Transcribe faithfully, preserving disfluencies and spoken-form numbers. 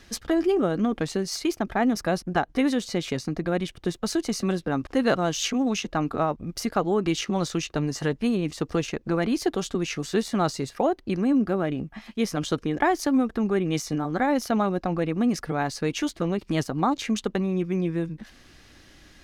Справедливо. Ну, то есть, действительно, правильно сказано. Да, ты ведешь себя честно, ты говоришь, то есть, по сути, если мы разберем, ты говоришь, чему учит там психология, чему нас учат там на терапии и все прочее. Говорите то, что вы чувствуете. Если у нас есть рот, и мы им говорим. Если нам что-то не нравится, мы об этом говорим. Если нам нравится, мы об этом говорим. Мы не скрываем свои чувства, мы их не замалчиваем, чтобы они не... не...